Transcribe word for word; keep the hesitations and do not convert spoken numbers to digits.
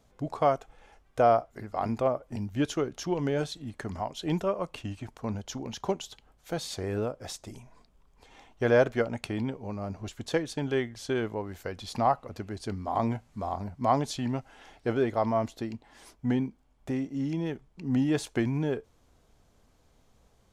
Buchardt, der vil vandre en virtuel tur med os i Københavns indre og kigge på naturens kunst, facader af sten. Jeg lærte Bjørn at kende under en hospitalsindlæggelse, hvor vi faldt i snak, og det blev til mange, mange, mange timer. Jeg ved ikke ret meget om sten, men det ene mere spændende